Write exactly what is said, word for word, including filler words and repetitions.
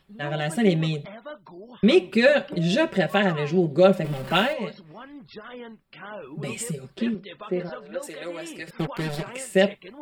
la relation est maintenue. Mais que je préfère aller jouer au golf avec mon père, ben c'est OK. C'est là, c'est là où est-ce que faut que j'accepte